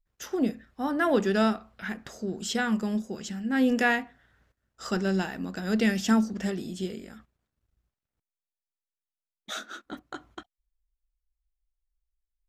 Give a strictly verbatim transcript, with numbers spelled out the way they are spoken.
处女哦，那我觉得还土象跟火象，那应该合得来吗？感觉有点相互不太理解一样。